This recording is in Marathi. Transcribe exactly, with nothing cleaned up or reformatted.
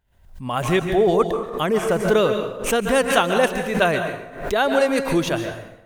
माझे पोट आणि सत्र सध्या चांगल्या स्थितीत आहेत, त्यामुळे मी खुश आहे.